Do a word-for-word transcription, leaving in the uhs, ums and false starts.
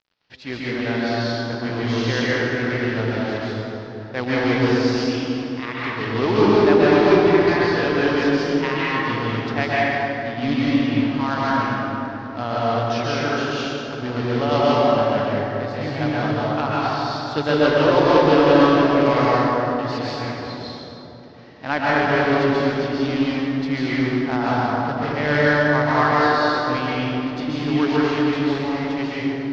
gift you have given us, that we will share with others, that we will see actively, that we will actively, actively protect the unity and harmony of the church, that we would love one another as you have loved us, so that the world will know that we are disciples. And I pray that we will continue to uh, prepare our hearts as we continue to worship you.